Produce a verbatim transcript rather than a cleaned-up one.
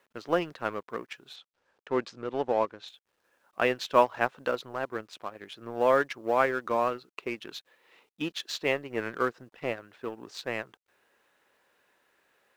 as laying time approaches, towards the middle of August, I install half a dozen labyrinth spiders in the large wire gauze cages, each standing in an earthen pan filled with sand.